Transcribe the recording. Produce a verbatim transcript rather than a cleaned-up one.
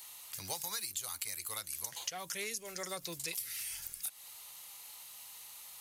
Un buon pomeriggio anche Enrico Radivo. Ciao Chris, buongiorno a tutti.